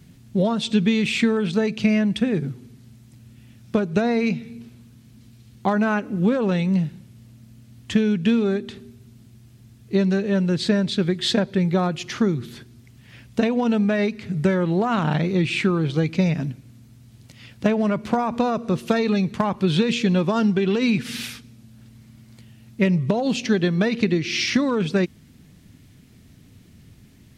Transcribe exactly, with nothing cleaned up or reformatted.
wants to be as sure as they can too. But they are not willing to do it in the in the sense of accepting God's truth. They want to make their lie as sure as they can. They want to prop up a failing proposition of unbelief and bolster it and make it as sure as they can.